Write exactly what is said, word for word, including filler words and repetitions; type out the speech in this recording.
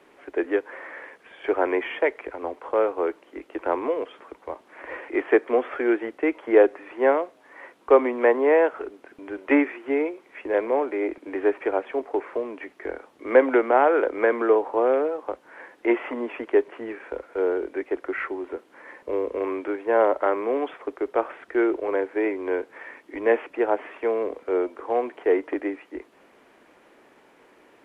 c'est-à-dire sur un échec, un empereur qui, qui est un monstre, quoi. Et cette monstruosité qui advient comme une manière de dévier finalement les, les aspirations profondes du cœur. Même le mal, même l'horreur est significative euh, de quelque chose. On, on ne devient un monstre que parce qu'on avait une, une aspiration euh, grande qui a été déviée.